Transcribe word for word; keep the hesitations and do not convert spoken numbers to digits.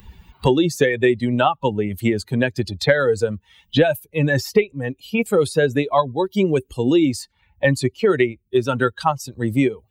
Police say they do not believe he is connected to terrorism. Jeff, in a statement, Heathrow says they are working with police and security is under constant review.